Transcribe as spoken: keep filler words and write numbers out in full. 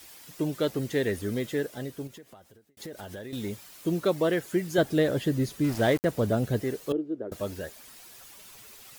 तुमकां तुमचे रेझ्युमेचेर आनी तुमचे पात्रतेचेर आदारिल्ली तुमकां बरें फिट जातले अशें दिसपी जायत्या पदांखातीर अर्ज धाडपाक जाय.